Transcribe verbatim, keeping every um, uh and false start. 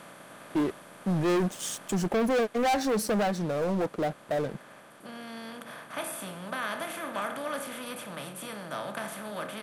你你的就是工作应该是现在是能 work-life balance。嗯，还行吧，但是玩多了其实也挺没劲的。我感觉我这